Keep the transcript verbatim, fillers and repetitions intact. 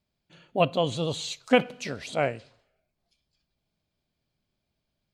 What does the Scripture say?